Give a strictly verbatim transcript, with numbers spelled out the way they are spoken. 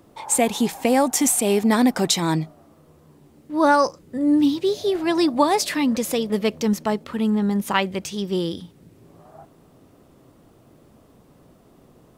said he failed to save Nanako-chan. Well, maybe he really was trying to save the victims by putting them inside the T V.